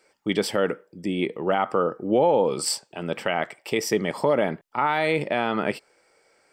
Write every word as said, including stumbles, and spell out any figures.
We just heard the rapper Woz and the track Que Se Mejoren. I am a